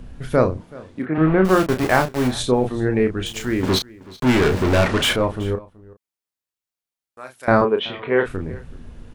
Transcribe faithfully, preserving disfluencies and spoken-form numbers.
fellow. You can remember that the apple you stole from your neighbor's tree was sweeter than that which fell from your own. I found that she cared for me.